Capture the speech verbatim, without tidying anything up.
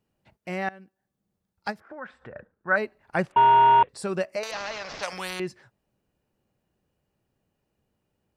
And I forced it, right? I forced it. So the A I in some ways